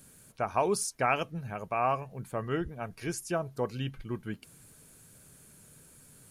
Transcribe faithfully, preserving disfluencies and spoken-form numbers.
Der Haus, Garten, Herbar und Vermögen an Christian Gottlieb Ludwig.